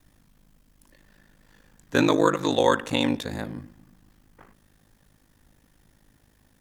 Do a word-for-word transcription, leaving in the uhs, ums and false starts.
Then the word of the Lord came to him.